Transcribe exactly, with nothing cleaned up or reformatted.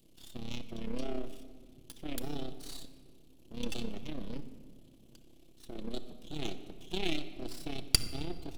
So you have to remove three volts using the hammer. So we got the plant. The plant is set back to